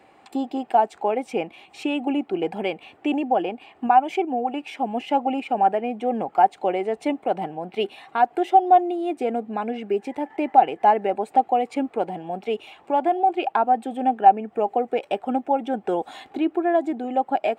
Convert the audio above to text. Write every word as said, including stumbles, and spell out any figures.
কী কী কাজ করেছেন সেইগুলি তুলে ধরেন। তিনি বলেন, মানুষের মৌলিক সমস্যাগুলি সমাধানের জন্য কাজ করে যাচ্ছেন প্রধানমন্ত্রী। আত্মসম্মান নিয়ে যেন মানুষ বেঁচে থাকতে পারে তার ব্যবস্থা করেছেন প্রধানমন্ত্রী। প্রধানমন্ত্রী আবাস যোজনা গ্রামীণ প্রকল্পে এখনো পর্যন্ত ত্রিপুরা রাজ্যে দুই লক্ষ এক